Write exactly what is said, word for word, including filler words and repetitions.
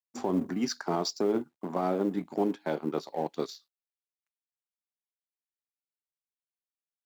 von Bleascastle waren die Grundherren des Ortes.